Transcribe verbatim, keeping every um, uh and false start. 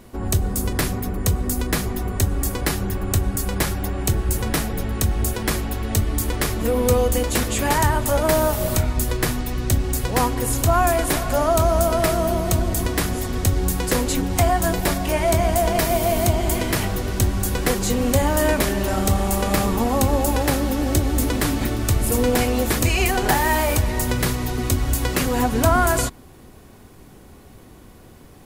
The road that you travel, walk as far as it goes. Don't you ever forget that you're never alone. So when you feel like you have lost